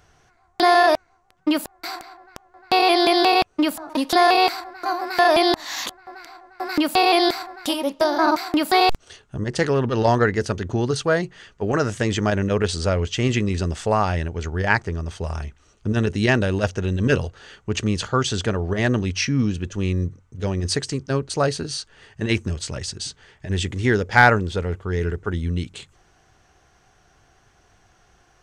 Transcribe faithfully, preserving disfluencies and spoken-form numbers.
You you you you feel keep it going. You feel. It may take a little bit longer to get something cool this way, but one of the things you might have noticed is I was changing these on the fly and it was reacting on the fly. And then at the end, I left it in the middle, which means Hurst is going to randomly choose between going in sixteenth note slices and eighth note slices. And as you can hear, the patterns that are created are pretty unique.